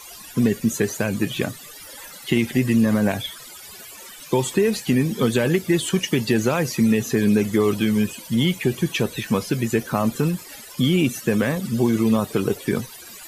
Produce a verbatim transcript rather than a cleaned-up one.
bu metni seslendireceğim. Keyifli dinlemeler. Dostoyevski'nin özellikle Suç ve Ceza isimli eserinde gördüğümüz iyi kötü çatışması bize Kant'ın iyi isteme buyruğunu hatırlatıyor.